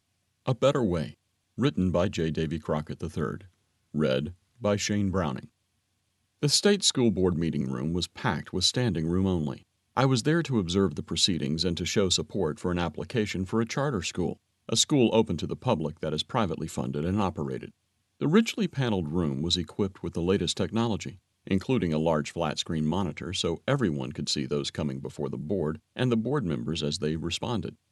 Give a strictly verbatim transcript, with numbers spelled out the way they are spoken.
A Better Way, written by J. Davy Crockett the third, read by Shane Browning. The state school board meeting room was packed with standing room only. I was there to observe the proceedings and to show support for an application for a charter school, a school open to the public that is privately funded and operated. The richly paneled room was equipped with the latest technology, including a large flat-screen monitor so everyone could see those coming before the board and the board members as they responded.